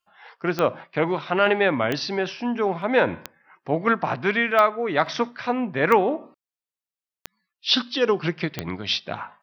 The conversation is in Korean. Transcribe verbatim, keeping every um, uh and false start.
그래서 결국 하나님의 말씀에 순종하면 복을 받으리라고 약속한 대로 실제로 그렇게 된 것이다.